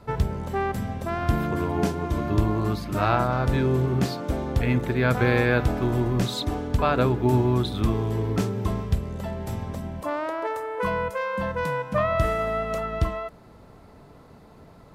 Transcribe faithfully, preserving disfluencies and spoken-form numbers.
A flor dos lábios entreabertos para o gozo.